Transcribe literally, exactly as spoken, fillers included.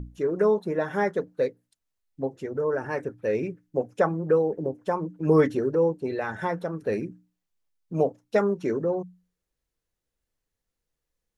triệu đô thì là hai mươi tỷ, một triệu đô là hai mươi tỷ, một trăm đô, một trăm mười triệu đô thì là hai trăm tỷ, một trăm triệu đô